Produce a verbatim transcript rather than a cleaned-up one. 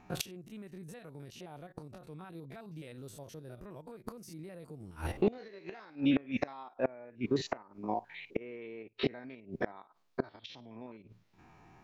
a centimetri zero, come ci ha raccontato Mario Gaudiello, socio della Proloco e consigliere comunale. Una delle grandi novità eh, di quest'anno è che lamenta la facciamo noi.